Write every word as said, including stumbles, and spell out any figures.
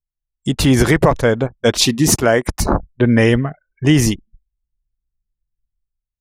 It is reported that she disliked the name Lizzie.